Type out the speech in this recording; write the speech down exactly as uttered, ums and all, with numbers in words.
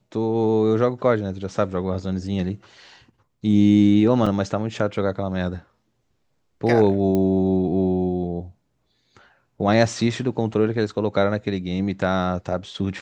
Tô, eu jogo C O D, né? Tu já sabe, jogo Warzonezinho ali. E, ô, mano, mas tá muito chato jogar aquela merda. Pô, Cara, o, o, o aim assist do controle que eles colocaram naquele game tá, tá absurdo